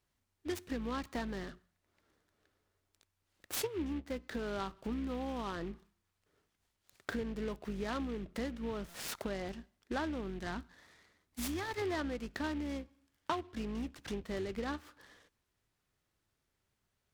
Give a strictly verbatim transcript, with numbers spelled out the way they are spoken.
Despre moartea mea. Țin minte că acum nouă ani, când locuiam în Tedworth Square, la Londra, ziarele americane au primit prin telegraf